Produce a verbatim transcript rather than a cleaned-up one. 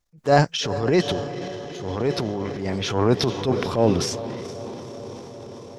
ده شهرته، شهرته يعني شهرته التوب خالص.